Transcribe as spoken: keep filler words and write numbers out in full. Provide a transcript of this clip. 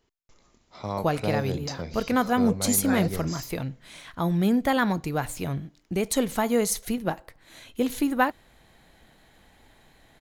cualquier habilidad, porque nos da muchísima información, aumenta la motivación. De hecho, el fallo es feedback, y el feedback